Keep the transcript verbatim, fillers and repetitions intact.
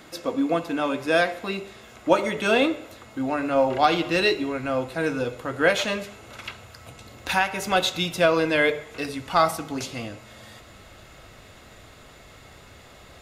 But we want to know exactly what you're doing. We want to know why you did it. You want to know kind of the progression. Pack as much detail in there as you possibly can.